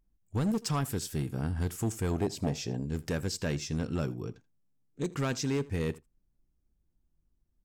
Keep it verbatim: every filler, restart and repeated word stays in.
When the typhus fever had fulfilled its mission of devastation at Lowood, it gradually appeared